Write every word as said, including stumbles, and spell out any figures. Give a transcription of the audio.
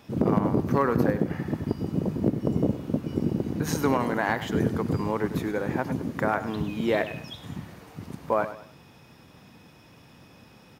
um, prototype. This is the one I'm going to actually hook up the motor to that I haven't gotten yet, but